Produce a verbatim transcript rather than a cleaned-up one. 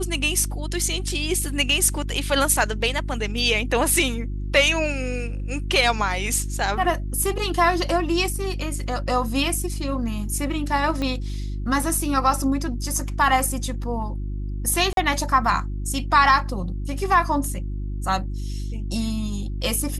ninguém escuta os cientistas, ninguém escuta. E foi lançado bem na pandemia, então assim, tem um, um quê a mais, sabe? Cara, se brincar, eu, eu li esse, esse eu, eu vi esse filme. Se brincar, eu vi. Mas assim, eu gosto muito disso que parece, tipo, se a internet acabar, se parar tudo, o que, que vai acontecer, sabe? Sim. E esse